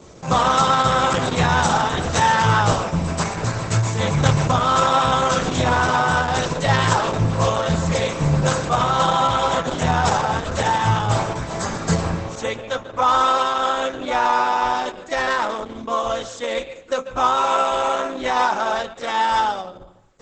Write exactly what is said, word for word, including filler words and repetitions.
Barnyard down. Take the barnyard down, boys. Take the barnyard down. Shake the barnyard down, boys. Shake the barnyard down.